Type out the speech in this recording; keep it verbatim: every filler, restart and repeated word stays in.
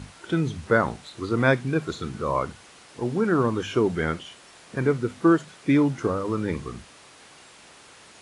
Upton's Bounce was a magnificent dog, a winner on the show bench, and of the first field trial in England.